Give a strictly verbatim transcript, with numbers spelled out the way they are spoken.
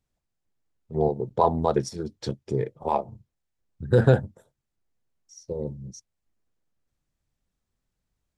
もう晩までずっとやって、はい。そうなんです。